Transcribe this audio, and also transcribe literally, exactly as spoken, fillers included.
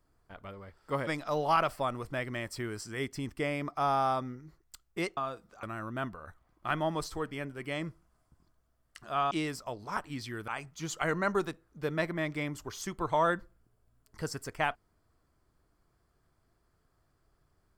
by the way. Go ahead. Having a lot of fun with Mega Man two. This is the eighteenth game. Um, it uh, and I remember I'm almost toward the end of the game. Uh, is a lot easier. Than I just I remember that the Mega Man games were super hard because it's a cap.